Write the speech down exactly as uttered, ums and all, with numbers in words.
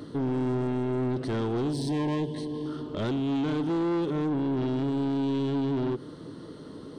عنك وزرك الذي أنت